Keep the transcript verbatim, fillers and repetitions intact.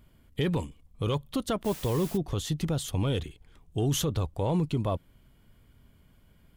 एवं रक्तचाप तलकू खसीथिबा समय रे औषध कम किंबा